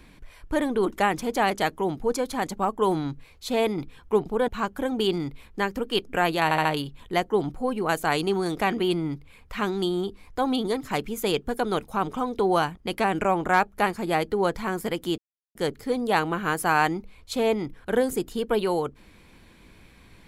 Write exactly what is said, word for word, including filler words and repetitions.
เพื่อดึงดูดการใช้จ่ายจากกลุ่มผู้เชี่ยวชาญเฉพาะกลุ่มเช่นกลุ่มผู้เดินทางเครื่องบินนักธุรกิจรายใหญ่และกลุ่มผู้อยู่อาศัยในเมืองการบินทั้งนี้ต้องมีเงื่อนไขพิเศษเพื่อกำหนดความคล่องตัวในการรองรับการขยายตัวทางเศรษฐกิจเกิดขึ้นอย่างมหาศาลเช่นเรื่องสิทธิประโยชน์